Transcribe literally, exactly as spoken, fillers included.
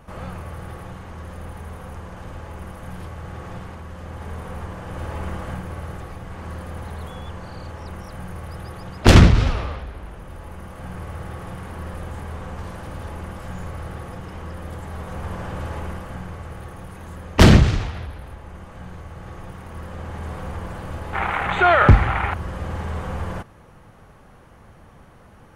Sir!